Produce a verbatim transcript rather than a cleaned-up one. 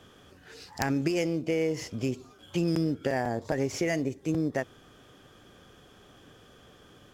ambientes distintas, parecieran distintas